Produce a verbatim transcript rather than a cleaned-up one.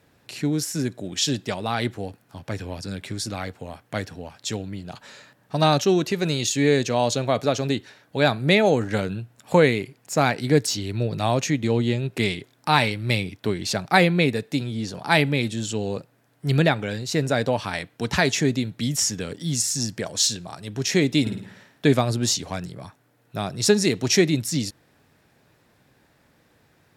Q 四 股市屌拉一波啊！拜托啊，真的 Q 四 拉一波啊！拜托啊，救命啊！好，那祝 Tiffany 十月九号生日快乐！不知道兄弟，我跟你讲，没有人会在一个节目，然后去留言给暧昧对象。暧昧的定义是什么？暧昧就是说，你们两个人现在都还不太确定彼此的意思表示嘛，你不确定对方是不是喜欢你嘛？那你甚至也不确定自己